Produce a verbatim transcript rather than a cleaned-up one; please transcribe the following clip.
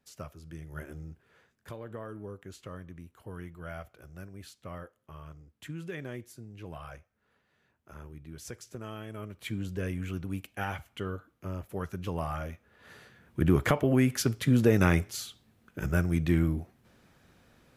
stuff is being written. Color guard work is starting to be choreographed. And then we start on Tuesday nights in July. Uh, we do a six to nine on a Tuesday, usually the week after uh, fourth of July. We do a couple weeks of Tuesday nights. And then we do